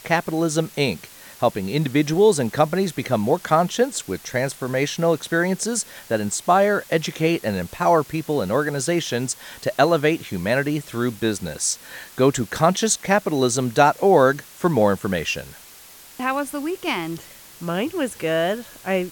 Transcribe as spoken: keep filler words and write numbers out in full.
Capitalism, Incorporated, helping individuals and companies become more conscious with transformational experiences that inspire, educate, and empower people and organizations to elevate humanity through business. Go to conscious capitalism dot org for more information. How was the weekend? Mine was good. I